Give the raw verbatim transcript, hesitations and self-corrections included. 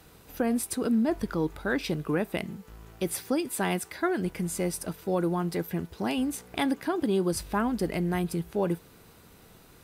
friends to a mythical Persian Griffin. Its fleet size currently consists of forty-one different planes, and the company was founded in nineteen forty-four